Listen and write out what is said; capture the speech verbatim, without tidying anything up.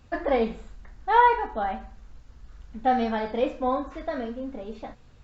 três. Ai, papai. Também vale três pontos e também tem três chances.